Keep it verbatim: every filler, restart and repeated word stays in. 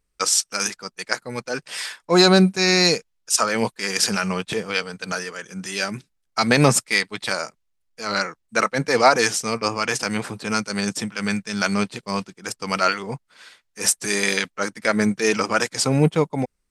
las, las discotecas como tal. Obviamente sabemos que es en la noche, obviamente nadie va a ir en día, a menos que, pucha, a ver, de repente bares, ¿no? Los bares también funcionan también simplemente en la noche cuando tú quieres tomar algo. Este, prácticamente los bares que son mucho como